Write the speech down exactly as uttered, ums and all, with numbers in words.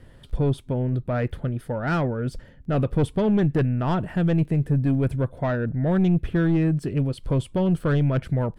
postponed by twenty-four hours. Now, the postponement did not have anything to do with required mourning periods. It was postponed for a much more